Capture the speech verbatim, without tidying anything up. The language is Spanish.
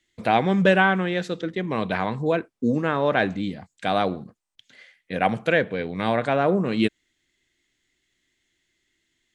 estábamos en verano y eso todo el tiempo, nos dejaban jugar una hora al día, cada uno. Éramos tres, pues una hora cada uno. Y